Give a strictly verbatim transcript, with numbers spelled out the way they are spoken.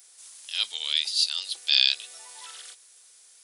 Oh boy, sounds bad.